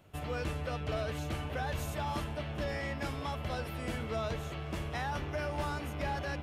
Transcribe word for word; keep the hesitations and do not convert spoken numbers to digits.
With the blush, fresh off the plane of my fuzzy rush, everyone's gathered